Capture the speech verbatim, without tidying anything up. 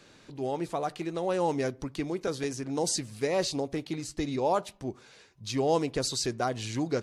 do homem falar que ele não é homem, porque muitas vezes ele não se veste, não tem aquele estereótipo de homem que a sociedade julga